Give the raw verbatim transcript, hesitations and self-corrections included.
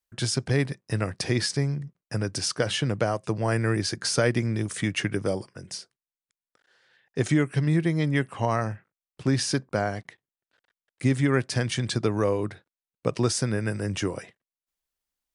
participate in our tasting and a discussion about the winery's exciting new future developments. If you're commuting in your car, please sit back, give your attention to the road, but listen in and enjoy.